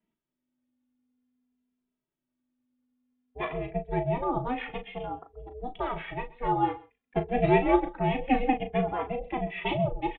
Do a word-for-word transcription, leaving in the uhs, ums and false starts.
لا هي كانت مليانة والله حاجات حلوة، بنطلع على حاجات سوا. كانت مديانة ذكريات جميلة جدا. وبعدين كان فيلم